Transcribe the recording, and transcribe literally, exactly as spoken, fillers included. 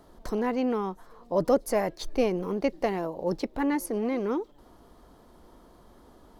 隣のお父ちゃん来て飲んでたら落ちっぱなしねの。